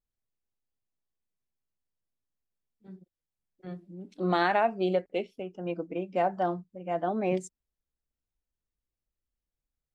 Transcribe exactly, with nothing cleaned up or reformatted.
Uhum. Maravilha, perfeito, amigo. Obrigadão, obrigadão mesmo.